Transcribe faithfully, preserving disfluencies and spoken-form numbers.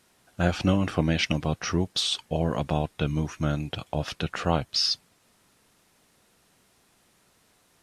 I have no information about troops or about the movement of the tribes.